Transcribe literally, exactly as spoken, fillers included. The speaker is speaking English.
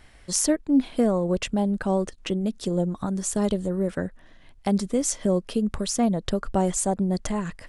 a certain hill which men called Janiculum on the side of the river, and this hill King Porsenna took by a sudden attack.